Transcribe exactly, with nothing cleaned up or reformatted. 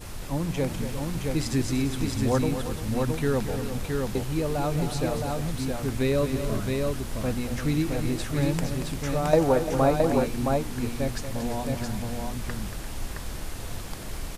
Own judgment, own judgment. His disease was mortal, was mortal, curable, curable. He allowed himself to be prevailed, prevailed by the entreaty of his friends to try what might, what might be the effects of a long term.